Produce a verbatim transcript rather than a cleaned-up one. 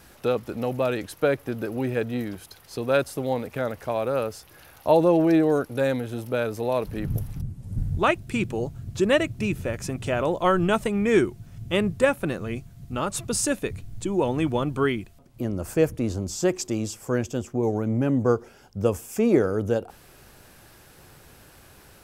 stuff that nobody expected that we had used. So that's the one that kind of caught us, although we weren't damaged as bad as a lot of people. Like people, genetic defects in cattle are nothing new, and definitely not specific to only one breed. In the fifties and sixties, for instance, we'll remember the fear that